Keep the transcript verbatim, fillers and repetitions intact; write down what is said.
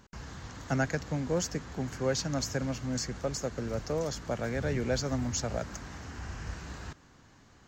En aquest congost hi conflueixen els termes municipals de Collbató, Esparreguera i Olesa de Montserrat.